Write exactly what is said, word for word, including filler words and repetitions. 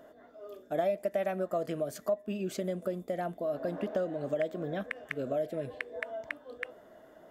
Ở đây cái Telegram yêu cầu thì mọi sẽ copy username kênh Telegram của kênh Twitter mọi người vào đây cho mình nhá, gửi vào đây cho mình.